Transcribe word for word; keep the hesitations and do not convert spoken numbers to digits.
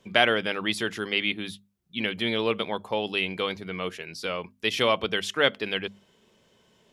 better than a researcher maybe who's, you know, doing it a little bit more coldly and going through the motions. So they show up with their script and they're just